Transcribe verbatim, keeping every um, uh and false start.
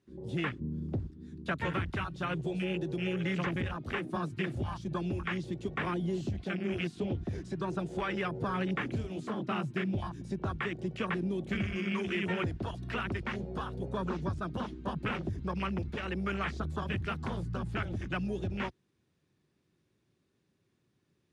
Yeah. quatre-vingt-quatre, j'arrive au monde et de mon lit, j'en fais la préface. Des fois, je suis dans mon lit, je fais que brailler, je suis qu'un nourrisson. C'est dans un foyer à Paris que l'on s'entasse des mois. C'est avec les cœurs des nôtres que nous nous nourrirons. Les portes claquent, les coups partent, pourquoi vos voisins portent pas plainte? Normal, mon père les menace chaque fois avec la crosse d'un flingue. L'amour est mort.